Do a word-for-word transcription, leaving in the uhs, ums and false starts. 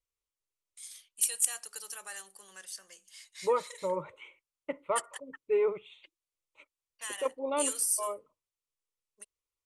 E se eu disser a tu que eu tô trabalhando com números também? Boa sorte. Vá com Deus. Eu tô Cara, pulando eu sou. fora.